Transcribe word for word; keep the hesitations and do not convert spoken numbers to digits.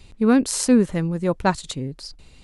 You won't soothe him with your platitudes.